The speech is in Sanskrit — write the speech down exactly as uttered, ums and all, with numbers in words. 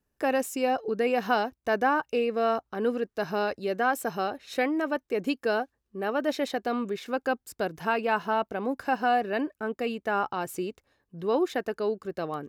करस्य उदयः तदा एव अनुवृत्तः यदा सः षण्णवत्यधिक नवदशशतं विश्वकप् स्पर्धायाः प्रमुखः रन् अङ्कयिता आसीत्, द्वौ शतकौ कृतवान्।